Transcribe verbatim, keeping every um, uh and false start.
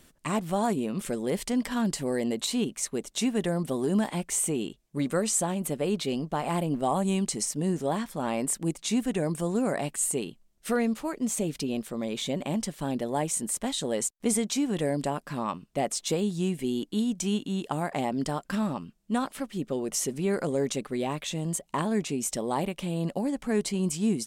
Add volume for lift and contour in the cheeks with Juvederm Voluma X C. Reverse signs of aging by adding volume to smooth laugh lines with Juvederm Volure X C. For important safety information and to find a licensed specialist, visit Juvederm dot com. That's J U V E D E R M dot com. Not for people with severe allergic reactions, allergies to lidocaine, or the proteins used